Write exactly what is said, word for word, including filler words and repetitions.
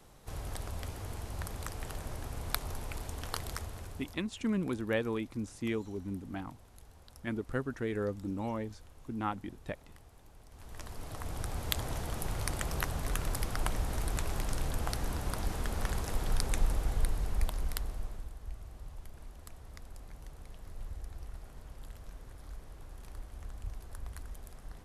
The instrument was readily concealed within the mouth, and the perpetrator of the noise could not be detected.